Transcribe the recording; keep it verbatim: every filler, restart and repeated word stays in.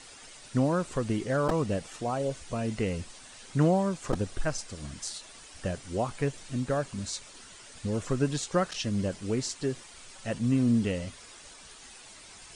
nor for the arrow that flieth by day, nor for the pestilence that walketh in darkness, nor for the destruction that wasteth at noonday.